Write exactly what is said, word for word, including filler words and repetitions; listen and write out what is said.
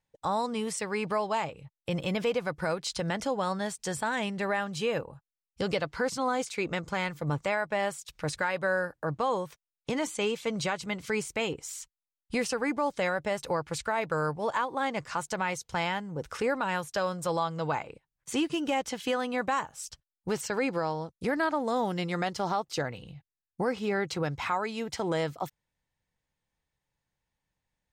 All new Cerebral Way, an innovative approach to mental wellness designed around you. You'll get a personalized treatment plan from a therapist, prescriber, or both in a safe and judgment-free space. Your Cerebral therapist or prescriber will outline a customized plan with clear milestones along the way, so you can get to feeling your best. With Cerebral, you're not alone in your mental health journey. We're here to empower you to live a